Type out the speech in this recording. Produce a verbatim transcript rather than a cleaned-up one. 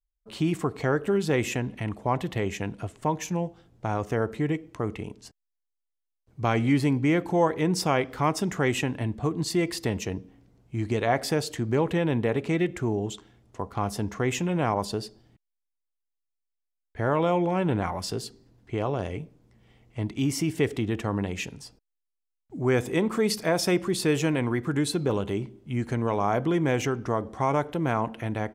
key for characterization and quantitation of functional biotherapeutic proteins. By using BioAccord Insight concentration and potency extension, you get access to built-in and dedicated tools for concentration analysis, parallel line analysis, P L A, and E C fifty determinations. With increased assay precision and reproducibility, you can reliably measure drug product amount and activity